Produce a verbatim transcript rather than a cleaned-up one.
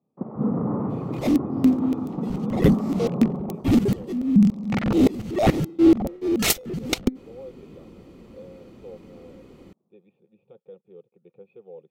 Vi snackar en period, det kanske var